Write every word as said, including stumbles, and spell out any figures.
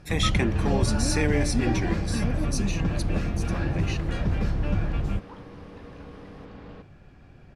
Fish can cause serious injuries, the physician explains to the patient.